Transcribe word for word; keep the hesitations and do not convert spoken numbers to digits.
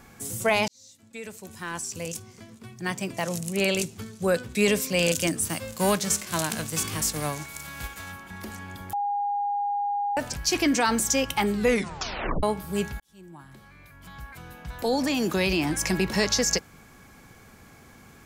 Fresh, beautiful parsley, and I think that'll really work beautifully against that gorgeous colour of this casserole. Chicken drumstick and lube with quinoa. All the ingredients can be purchased at